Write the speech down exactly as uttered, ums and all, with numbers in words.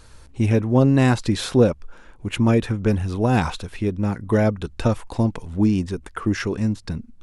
He had one nasty slip, which might have been his last if he had not grabbed a tough clump of weeds at the crucial instant.